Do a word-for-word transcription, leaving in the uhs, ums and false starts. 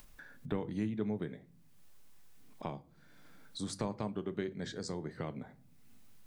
do její domoviny a zůstal tam do doby, než Ezau vychladne.